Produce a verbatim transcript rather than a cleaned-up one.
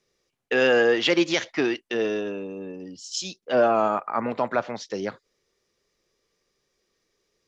euh, j'allais dire que euh, si euh, un montant plafond, c'est-à-dire